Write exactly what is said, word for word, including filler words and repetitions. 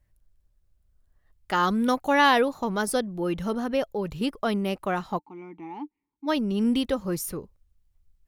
কাম নকৰা আৰু সমাজত বৈধভাৱে অধিক অন্যায় কৰাসকলৰ দ্বাৰা মই নিন্দিত হৈছোঁ।